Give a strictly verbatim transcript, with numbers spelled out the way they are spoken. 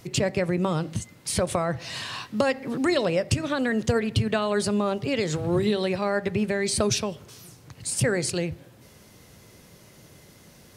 check every month so far. But really, at two hundred thirty-two dollars a month, it is really hard to be very social. Seriously.